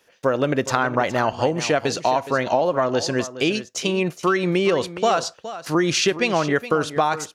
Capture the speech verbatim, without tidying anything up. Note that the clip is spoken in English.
For a limited time right now, Home Chef is offering all of our listeners eighteen free meals plus free shipping on your first box